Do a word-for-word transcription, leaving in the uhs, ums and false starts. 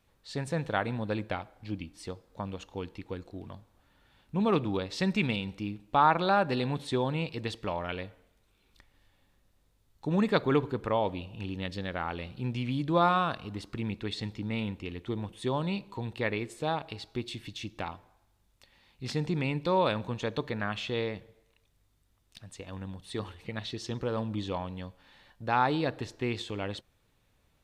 senza entrare in modalità giudizio quando ascolti qualcuno. Numero due, sentimenti. Parla delle emozioni ed esplorale. Comunica quello che provi in linea generale, individua ed esprimi i tuoi sentimenti e le tue emozioni con chiarezza e specificità. Il sentimento è un concetto che nasce, anzi è un'emozione che nasce sempre da un bisogno. Dai a te stesso la responsabilità